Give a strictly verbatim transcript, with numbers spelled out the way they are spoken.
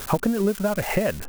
How can it live without a head?